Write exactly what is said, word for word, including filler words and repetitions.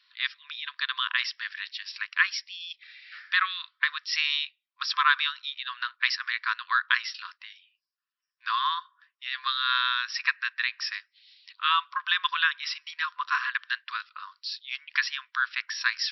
if umiinom ka ng mga iced beverages like iced tea. Pero I would say, mas marami ang iinom ng iced americano or iced latte. No? Yan yung mga sikat na drinks eh. Um, problema ko lang is hindi na ako makahanap ng twelve ounce. Yun kasi yung perfect size